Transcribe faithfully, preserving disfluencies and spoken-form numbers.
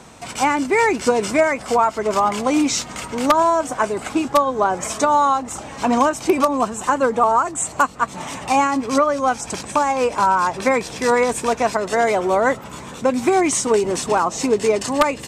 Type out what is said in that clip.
And very good, very cooperative on leash, loves other people, loves dogs, I mean loves people and loves other dogs, and really loves to play, uh, very curious, look at her, very alert, but very sweet as well. She would be a great